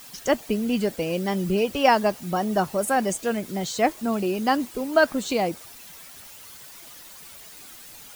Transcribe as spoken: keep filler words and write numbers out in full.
ಇಷ್ಟ ತಿಂಡಿ ಜೊತೆ ನಂಗ್ ಭೇಟಿಯಾಗಕ್ ಬಂದ ಹೊಸ ರೆಸ್ಟೋರೆಂಟ್‌ನ ಶೆಫ್ ನೋಡಿ ನಂಗ್ ತುಂಬಾ ಖುಷಿ ಆಯ್ತು.